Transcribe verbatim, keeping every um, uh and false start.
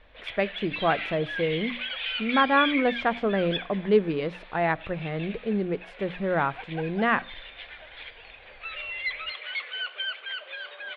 expect you quite so soon. Madame la Chatelaine oblivious, I apprehend, in the midst of her afternoon nap.